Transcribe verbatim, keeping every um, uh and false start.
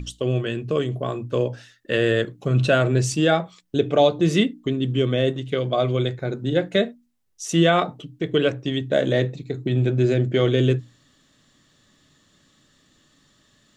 questo momento, in quanto eh, concerne sia le protesi, quindi biomediche o valvole cardiache, sia tutte quelle attività elettriche, quindi ad esempio le